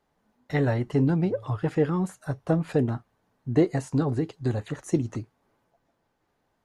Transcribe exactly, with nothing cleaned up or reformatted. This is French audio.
Elle a été nommée en référence à Tamfenna, déesse nordique de la fertilité.